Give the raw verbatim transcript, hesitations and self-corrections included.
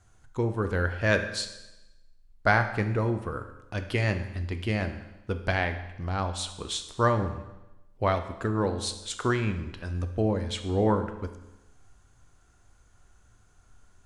over their heads, back and over, again and again. The bagged mouse was thrown, while the girls screamed and the boys roared with